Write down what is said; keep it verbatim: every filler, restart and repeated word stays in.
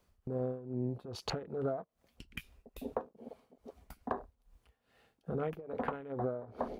Then just tighten it up. And I get it kind of a